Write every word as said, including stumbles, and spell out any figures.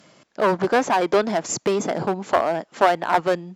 oh because I don't have space at home for a for an oven